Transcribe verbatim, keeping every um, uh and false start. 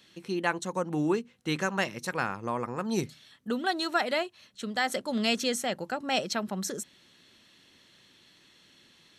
Khi đang cho con bú ấy, thì các mẹ chắc là lo lắng lắm nhỉ? Đúng là như vậy đấy. Chúng ta sẽ cùng nghe chia sẻ của các mẹ trong phóng sự.